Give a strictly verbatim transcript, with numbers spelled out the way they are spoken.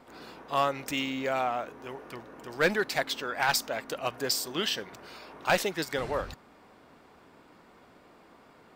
on the, uh, the, the, the render texture aspect of this solution, I think this is going to work.